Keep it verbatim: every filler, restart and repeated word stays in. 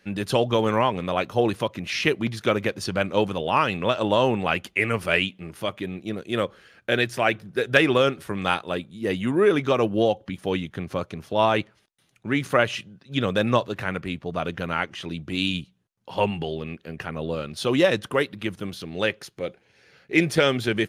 and it's all going wrong, and they're like, holy fucking shit, we just got to get this event over the line, let alone like innovate and fucking, you know, you know, and it's like th they learned from that, like, yeah, you really got to walk before you can fucking fly. Refresh, you know, they're not the kind of people that are going to actually be humble and, and kind of learn. So yeah, it's great to give them some licks, but in terms of if